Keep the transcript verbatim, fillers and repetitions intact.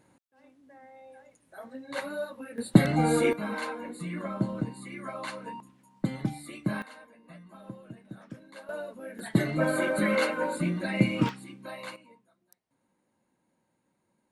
I'm in love with a stripper. She poppin', she rollin', she rollin'. She climbin' that pole, and I'm in love with a stripper. She trippin', she playin', she playin'.